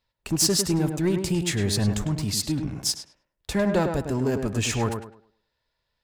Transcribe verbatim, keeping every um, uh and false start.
consisting of three teachers and twenty students, turned up at the lip of the short